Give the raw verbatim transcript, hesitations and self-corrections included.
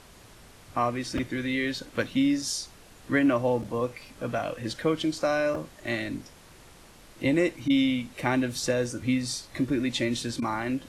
obviously, through the years, but he's written a whole book about his coaching style, and in it, he kind of says that he's completely changed his mind